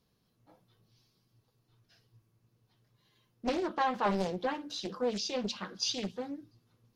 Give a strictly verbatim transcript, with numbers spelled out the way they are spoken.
没有办法远端体会现场气氛